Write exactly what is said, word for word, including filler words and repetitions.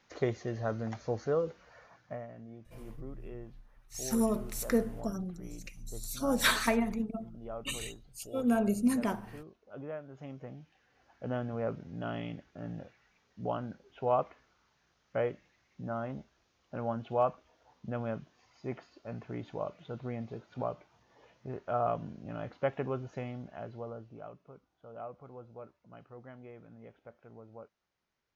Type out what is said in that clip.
cases have been fulfilled, and you see root isそう、作ったんですけど、そうだ、流行りの。そうなんです。なんか、again the same thing, and then we have nine and one swapped, right? Nine and one swapped, and then we have six and three swapped. So three and six swapped. Um, you know, expected was the same as well as the output. So the output was what my program gave, and the expected was what